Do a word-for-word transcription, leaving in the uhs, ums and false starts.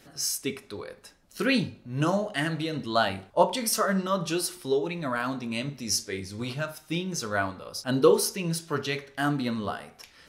stick to it. Three. No ambient light. Objects are not just floating around in empty space. We have things around us, and those things project ambient light.